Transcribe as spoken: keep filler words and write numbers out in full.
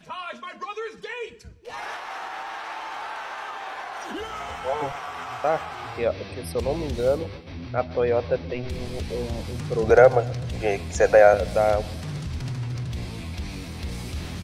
Taj, my brother's gate! Bom, tá? Aqui, ó, aqui, se eu não me engano, a Toyota tem um, um programa que você dá, dá